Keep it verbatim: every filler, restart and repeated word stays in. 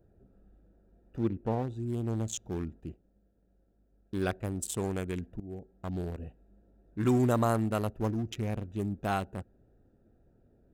Tu riposi e non ascolti la canzone del tuo amore. Luna manda la tua luce argentata